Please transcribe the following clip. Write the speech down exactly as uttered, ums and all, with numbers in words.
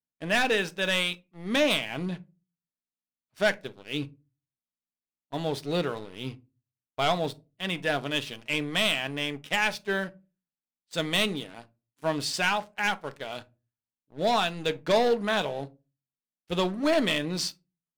And that is that a man, effectively, almost literally, by almost any definition, a man named Caster Semenya from South Africa won the gold medal for the women's